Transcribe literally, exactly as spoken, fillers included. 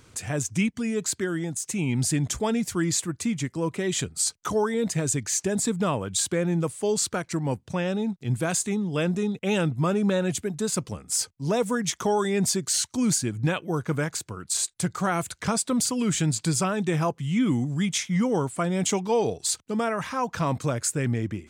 has deeply experienced teams in twenty-three strategic locations. Corient has extensive knowledge spanning the full spectrum of planning, investing, lending, and money management disciplines. Leverage Corient's exclusive network of experts to craft custom solutions designed to help you reach your financial goals, no matter how complex they may be.